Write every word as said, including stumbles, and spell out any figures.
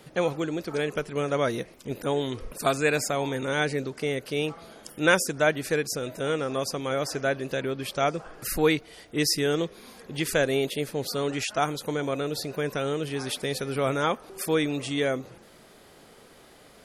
É um orgulho muito grande para a Tribuna da Bahia. Então, fazer essa homenagem do quem é quem na cidade de Feira de Santana, a nossa maior cidade do interior do estado, foi esse ano diferente em função de estarmos comemorando os cinquenta anos de existência do jornal. Foi um dia